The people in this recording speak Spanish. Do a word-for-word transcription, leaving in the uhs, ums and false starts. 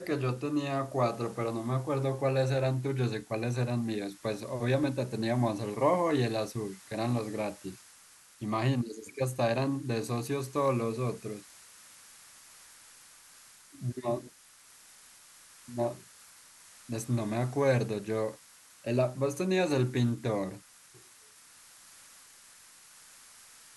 que yo tenía cuatro, pero no me acuerdo cuáles eran tuyos y cuáles eran míos. Pues obviamente teníamos el rojo y el azul, que eran los gratis. Imagínense, es que hasta eran de socios todos los otros. No, no, es- no me acuerdo. Yo, el a- vos tenías el pintor.